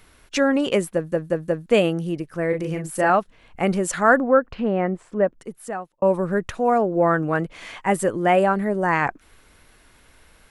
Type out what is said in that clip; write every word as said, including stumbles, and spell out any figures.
Journey is the, the, the, the thing, he declared to himself, and his hard-worked hand slipped itself over her toil-worn one as it lay on her lap.